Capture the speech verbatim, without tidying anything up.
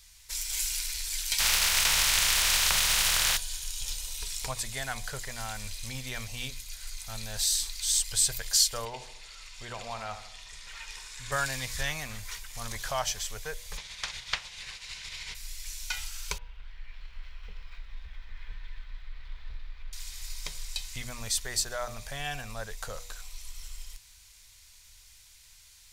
Once again, I'm cooking on medium heat on this specific stove. We don't want to burn anything and want to be cautious with it. Evenly space it out in the pan and let it cook.